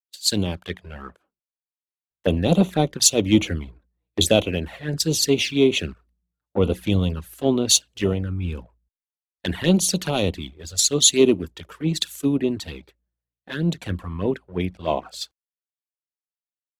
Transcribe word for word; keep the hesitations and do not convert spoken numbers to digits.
synaptic nerve. The net effect of sibutramine is that it enhances satiation, or the feeling of fullness during a meal, and hence satiety is associated with decreased food intake and can promote weight loss.